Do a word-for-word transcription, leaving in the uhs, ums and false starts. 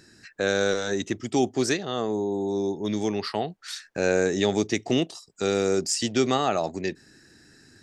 euh, étaient plutôt opposés hein, au, au nouveau Longchamp euh, et ont voté contre. Euh, si demain, alors vous n'êtes